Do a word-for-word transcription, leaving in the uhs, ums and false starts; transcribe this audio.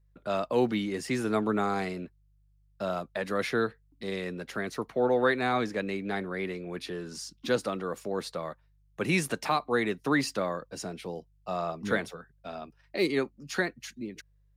uh, Obi is he's the number nine uh, edge rusher in the transfer portal right now. He's got an eighty-nine rating, which is just under a four star, but he's the top rated three star essential um, transfer. Um, and, you know, tra- tra- you know,